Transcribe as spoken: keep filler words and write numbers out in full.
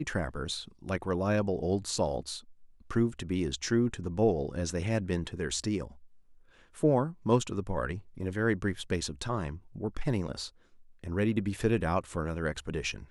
trappers, like reliable old salts, proved to be as true to the bowl as they had been to their steel. For most of the party, in a very brief space of time, were penniless and ready to be fitted out for another expedition.